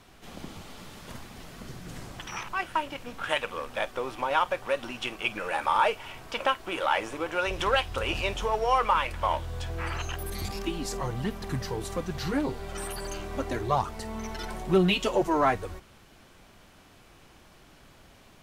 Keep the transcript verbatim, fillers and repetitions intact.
I find it incredible that those myopic Red Legion ignorami did not realize they were drilling directly into a Warmind vault. These are lift controls for the drill, but they're locked. We'll need to override them.